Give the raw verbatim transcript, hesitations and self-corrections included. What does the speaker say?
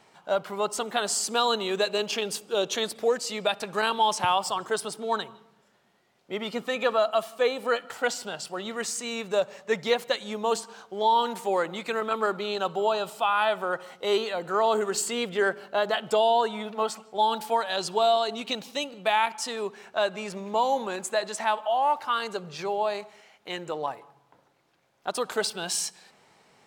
uh, provokes some kind of smell in you that then trans, uh, transports you back to grandma's house on Christmas morning. Maybe you can think of a, a favorite Christmas where you received the, the gift that you most longed for. And you can remember being a boy of five or eight, a girl who received your uh, that doll you most longed for as well. And you can think back to uh, these moments that just have all kinds of joy and delight. That's what Christmas